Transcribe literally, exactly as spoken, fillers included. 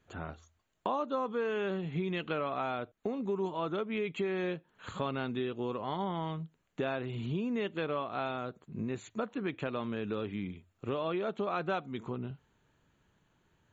هست. آداب حین قرائت اون گروه آدابیه که خواننده قرآن در حین قرائت نسبت به کلام الهی رعایت و ادب میکنه.